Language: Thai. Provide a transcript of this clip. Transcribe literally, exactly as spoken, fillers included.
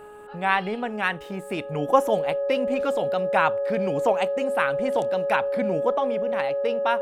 งานนี้มันงานทีสิทธ์หนูก็ส่ง acting พี่ก็ส่งกำกับคือหนูส่ง acting สามพี่ส่งกำกับคือหนูก็ต้องมีพื้นฐาน acting ปะ